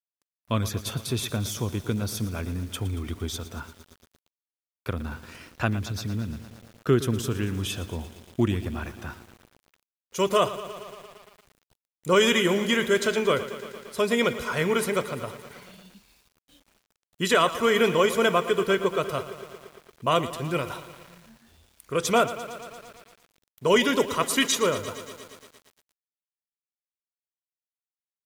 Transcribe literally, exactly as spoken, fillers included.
어느새 첫째 시간 수업이 끝났음을 알리는 종이 울리고 있었다. 그러나 담임 선생님은 그 종소리를 무시하고 우리에게 말했다. 좋다. 너희들이 용기를 되찾은 걸 선생님은 다행으로 생각한다. 이제 앞으로의 일은 너희 손에 맡겨도 될 것 같아 마음이 든든하다. 그렇지만 너희들도 값을 치러야 한다.